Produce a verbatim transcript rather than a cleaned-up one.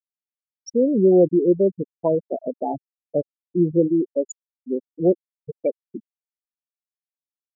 Soon you will be able to call for a bus as easily as with work detective.